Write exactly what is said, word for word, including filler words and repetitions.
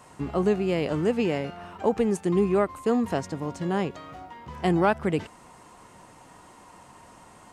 Olivier Olivier opens the New York Film Festival tonight. And rock critic